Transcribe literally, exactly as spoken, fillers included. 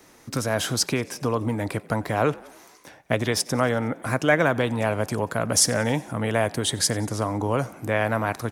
Utazáshoz két dolog mindenképpen kell. Egyrészt nagyon, hát legalább egy nyelvet jól kell beszélni, ami lehetőség szerint az angol, de nem árt, hogy